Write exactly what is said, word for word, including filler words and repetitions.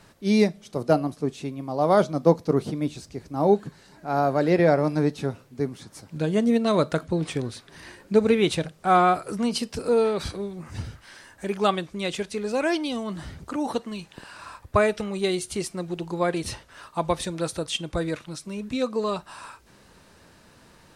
И, что в данном случае немаловажно, доктору химических наук Валерию Ароновичу Дымшицу. Да, я не виноват, так получилось. Добрый вечер. А, значит, э, регламент мне очертили заранее, он крохотный, поэтому я, естественно, буду говорить обо всем достаточно поверхностно и бегло.